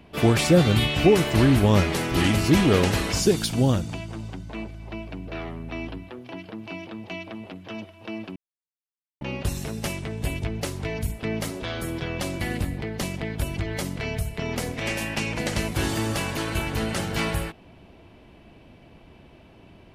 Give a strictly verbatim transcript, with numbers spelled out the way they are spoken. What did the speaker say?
four seven four three one, three zero six one.